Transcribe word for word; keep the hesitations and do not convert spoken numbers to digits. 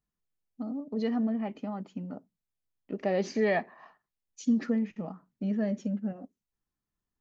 嗯，我觉得他们还挺好听的，就感觉是青春是吧？已经算是青春了。